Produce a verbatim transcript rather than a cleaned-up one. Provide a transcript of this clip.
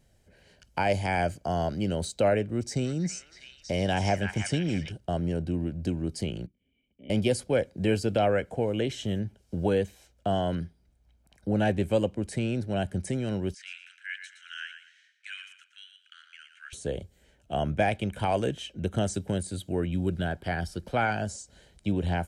I have, um, you know, started routines, and I haven't continued, um, you know, do do routine. And guess what? There's a direct correlation with um, when I develop routines, when I continue on a routine compared to when I get off the boat, um, you know, per se. Um, back in college, the consequences were you would not pass a class. You would have